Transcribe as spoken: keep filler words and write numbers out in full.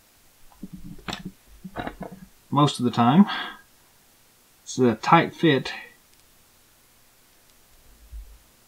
most of the time. It's a tight fit.